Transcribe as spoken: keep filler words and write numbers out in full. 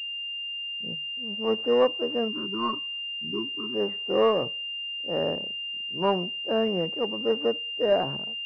Porque o apresentador do professor é Montanha, que é o professor Terra.